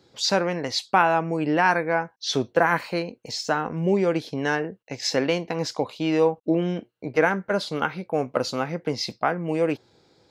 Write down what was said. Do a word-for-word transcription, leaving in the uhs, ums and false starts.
Observen la espada muy larga, su traje está muy original, excelente. Han escogido un gran personaje como personaje principal, muy original.